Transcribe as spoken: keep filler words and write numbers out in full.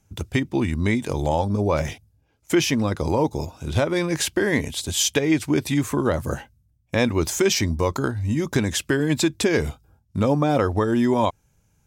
the people you meet along the way. Fishing like a local is having an experience that stays with you forever. And with Fishing Booker, you can experience it too, no matter where you are.